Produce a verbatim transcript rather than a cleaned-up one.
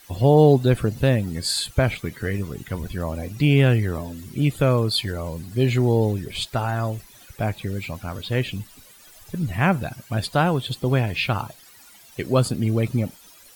a whole different thing, especially creatively. You come with your own idea, your own ethos, your own visual, your style. Back to your original conversation. I didn't have that. My style was just the way I shot. It wasn't me waking up